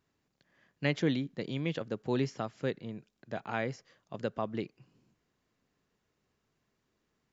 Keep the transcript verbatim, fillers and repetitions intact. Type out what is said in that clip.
naturally the image of the police suffered in the eyes of the public